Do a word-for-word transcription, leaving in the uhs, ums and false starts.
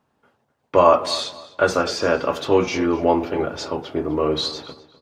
But, as I said, I've told you the one thing that has helped me the most.